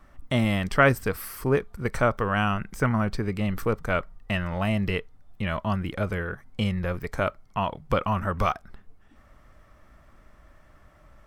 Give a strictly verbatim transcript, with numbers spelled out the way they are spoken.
and tries to flip the cup around, similar to the game Flip Cup, and land it, you know, on the other end of the cup, but on her butt.